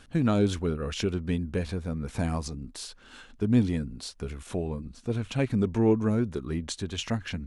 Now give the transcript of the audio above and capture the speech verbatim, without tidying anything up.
Who knows whether I should have been better than the thousands, the millions that have fallen, that have taken the broad road that leads to destruction?